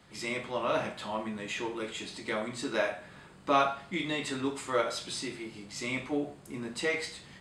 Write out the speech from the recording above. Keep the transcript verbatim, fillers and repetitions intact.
example, and I don't have time in these short lectures to go into that, but you need to look for a specific example in the text.